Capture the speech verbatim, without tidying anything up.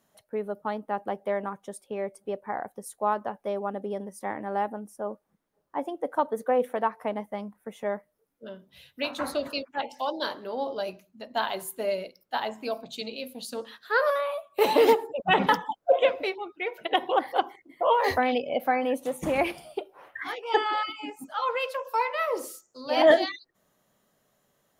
to prove a point that like they're not just here to be a part of the squad, that they want to be in the starting eleven. So I think the cup is great for that kind of thing, for sure. Yeah. Rachel, Sophie, in fact, on that note, like that, that is the that is the opportunity for so hi. Look at people grouping up. Fernie, Fernie's just here. Hi guys. Oh, Rachel Furness, legend. Yeah.